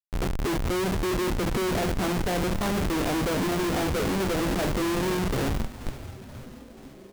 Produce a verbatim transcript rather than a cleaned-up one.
We praise thee, we pursued as come by the country, and that many of the Indians had been removed.